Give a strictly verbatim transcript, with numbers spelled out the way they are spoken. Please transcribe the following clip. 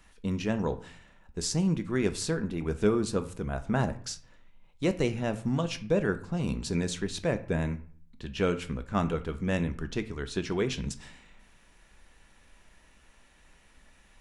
in general, the same degree of certainty with those of the mathematics, yet they have much better claims in this respect than, to judge from the conduct of men in particular situations,